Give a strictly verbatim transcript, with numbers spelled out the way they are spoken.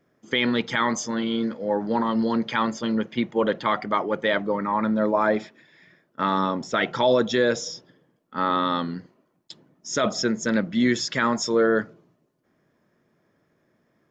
family counseling or one-on-one counseling with people to talk about what they have going on in their life, um, psychologists, um, substance and abuse counselor,